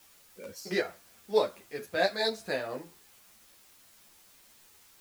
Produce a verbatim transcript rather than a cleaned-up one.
this. Yeah. Look, it's Batman's town.